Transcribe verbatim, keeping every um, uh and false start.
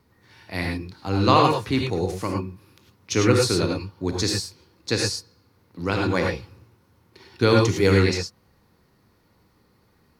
And a lot of people from Jerusalem would just, just run away, go to various